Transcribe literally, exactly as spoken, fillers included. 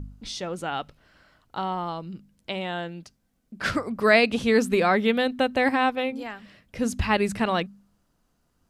shows up. Um, and G- Greg hears the argument that they're having. Yeah. Because Patty's kind of like,